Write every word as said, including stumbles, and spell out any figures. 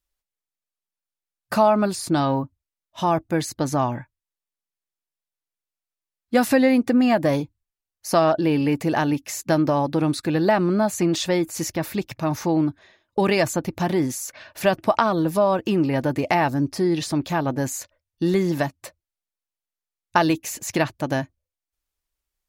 Carmel Snow, Harper's Bazaar. Jag följer inte med dig, sa Lily till Alix den dag då de skulle lämna sin schweiziska flickpension och resa till Paris för att på allvar inleda det äventyr som kallades livet. Alix skrattade.